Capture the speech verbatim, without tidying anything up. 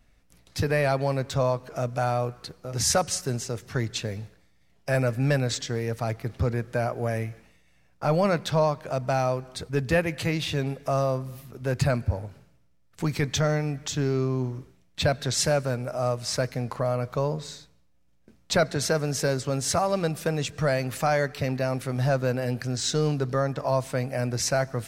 Today I want to talk about the substance of preaching and of ministry, if I could put it that way. I want to talk about the dedication of the temple. If we could turn to chapter seven of Second Chronicles. Chapter seven says, when Solomon finished praying, fire came down from heaven and consumed the burnt offering and the sacrifice